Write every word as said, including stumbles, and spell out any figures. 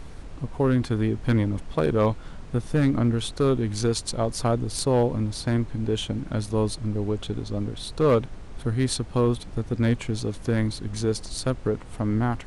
According to the opinion of Plato, the thing understood exists outside the soul in the same condition as those under which it is understood, for he supposed that the natures of things exist separate from matter.